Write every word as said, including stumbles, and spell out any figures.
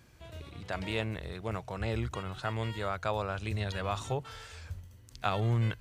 y también, eh, bueno, con él, con el Hammond, lleva a cabo las líneas de bajo a un